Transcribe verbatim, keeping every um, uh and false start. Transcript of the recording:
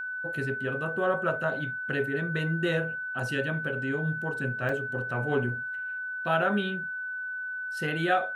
que se pierda toda la plata y prefieren vender así hayan perdido un porcentaje de su portafolio. Para mí sería